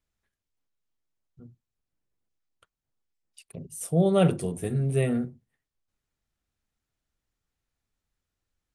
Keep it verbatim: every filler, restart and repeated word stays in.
確かにそうなると全然、